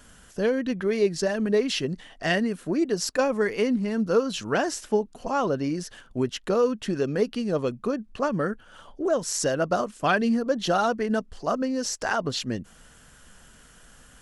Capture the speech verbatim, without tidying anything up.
third-degree examination, and if we discover in him those restful qualities which go to the making of a good plumber, we'll set about finding him a job in a plumbing establishment.